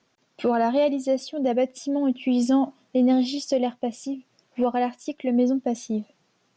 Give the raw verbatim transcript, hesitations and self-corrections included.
Pour la réalisation d'un bâtiment utilisant l'énergie solaire passive, voir l'article maison passive.